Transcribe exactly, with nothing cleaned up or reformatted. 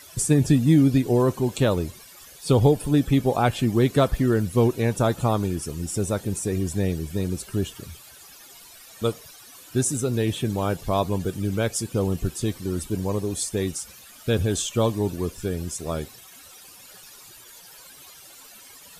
listening to you, the Oracle Kelly. So hopefully people actually wake up here and vote anti-communism. He says I can say his name. His name is Christian. Look, this is a nationwide problem, but New Mexico in particular has been one of those states that has struggled with things like